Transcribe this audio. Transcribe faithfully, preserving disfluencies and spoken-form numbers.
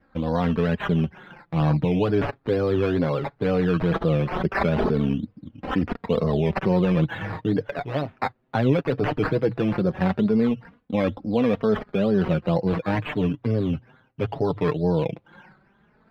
in the wrong direction. Um, but what is failure? You know, is failure just a success in sheep's or wolf's clothing? And I, mean, yeah. I, I look at the specific things that have happened to me. Like one of the first failures I felt was actually in the corporate world.